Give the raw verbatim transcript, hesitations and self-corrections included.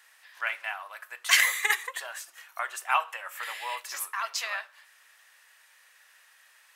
right now. Like the two of them just are just out there for the world to just out enjoy.